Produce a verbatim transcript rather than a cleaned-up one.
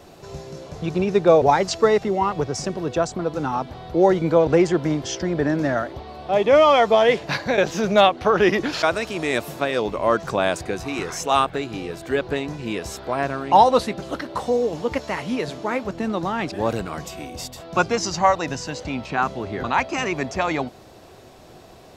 You can either go wide spray if you want with a simple adjustment of the knob, or you can go laser beam, stream it in there. How you doing over there, buddy? This is not pretty. I think he may have failed art class because he is sloppy, he is dripping, he is splattering. All those things, but look at Cole, look at that. He is right within the lines. What an artiste. But this is hardly the Sistine Chapel here, and I can't even tell you